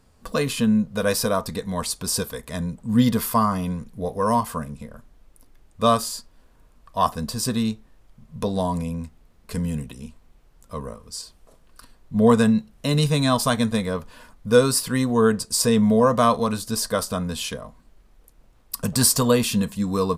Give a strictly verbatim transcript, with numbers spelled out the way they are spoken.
that I set out to get more specific and redefine what we're offering here. Thus, authenticity, belonging, community arose. More than anything else I can think of, those three words say more about what is discussed on this show. A distillation, if you will, of